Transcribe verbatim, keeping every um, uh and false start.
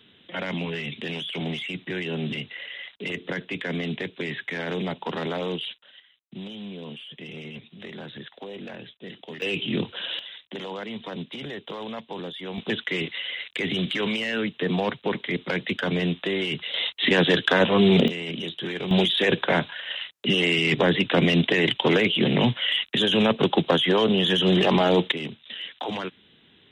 páramo de, de nuestro municipio y donde eh, prácticamente pues quedaron acorralados niños eh, de las escuelas, del colegio, del hogar infantil, de toda una población pues que, que sintió miedo y temor porque prácticamente se acercaron eh, y estuvieron muy cerca eh, básicamente del colegio, ¿no? Esa es una preocupación y ese es un llamado que como al